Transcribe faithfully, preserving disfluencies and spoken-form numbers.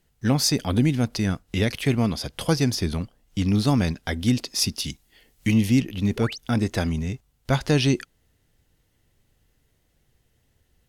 Lancé en deux mille vingt et un et actuellement dans sa troisième saison, il nous emmène à Guild City, une ville d'une époque indéterminée, partagée